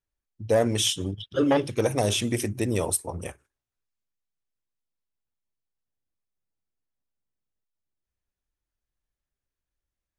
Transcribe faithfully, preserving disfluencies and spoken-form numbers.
ده مش مش ده المنطق اللي احنا عايشين بيه في الدنيا اصلا يعني.